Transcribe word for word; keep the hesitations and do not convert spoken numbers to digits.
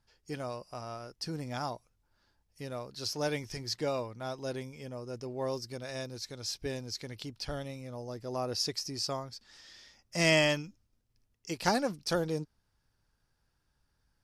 you know, uh, tuning out, you know, just letting things go, not letting, you know, that the world's going to end, it's going to spin, it's going to keep turning, you know, like a lot of sixties songs. And it kind of turned into